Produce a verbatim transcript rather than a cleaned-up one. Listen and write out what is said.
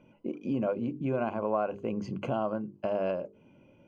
you know, you, you and I have a lot of things in common. Uh,